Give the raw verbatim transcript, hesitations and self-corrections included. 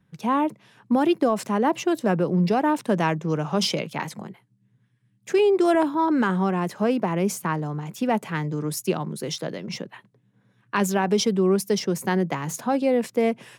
کرد، ماری داوطلب شد و به اونجا رفت تا در دوره‌ها شرکت کنه. توی این دوره‌ها مهارت‌هایی برای سلامتی و تندرستی آموزش داده می‌شدن. از روش درست شستن دست‌ها گرفته